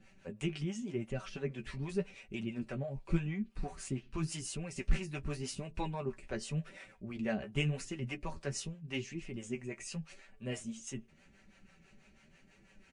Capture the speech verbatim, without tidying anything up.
d'église, il a été archevêque de Toulouse et il est notamment connu pour ses positions et ses prises de position pendant l'occupation où il a dénoncé les déportations des juifs et les exactions nazies. C'est